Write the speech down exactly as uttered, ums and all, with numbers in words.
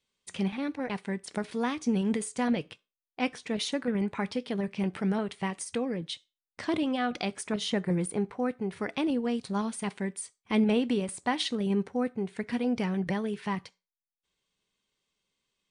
can hamper efforts for flattening the stomach. Extra sugar in particular can promote fat storage. Cutting out extra sugar is important for any weight loss efforts and may be especially important for cutting down belly fat.